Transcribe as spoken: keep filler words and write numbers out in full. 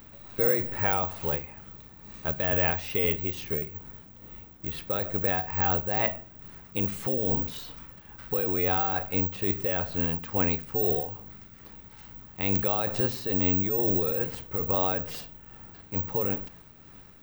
very powerfully about our shared history. You spoke about how that informs where we are in two thousand twenty-four and guides us, and in your words, provides important